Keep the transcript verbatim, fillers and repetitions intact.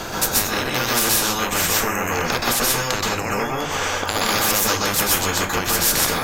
I don't know. I feel like this was a good place to start.